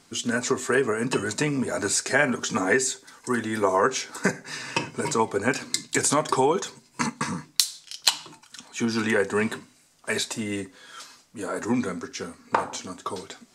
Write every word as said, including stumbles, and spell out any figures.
This natural flavor, interesting. Yeah, this can looks nice, really large. Let's open it. It's not cold. Usually I drink iced tea, yeah, at room temperature, not not cold.